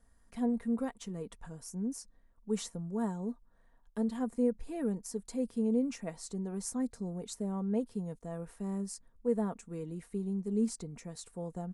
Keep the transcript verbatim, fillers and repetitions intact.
can congratulate persons, wish them well, and have the appearance of taking an interest in the recital which they are making of their affairs without really feeling the least interest for them.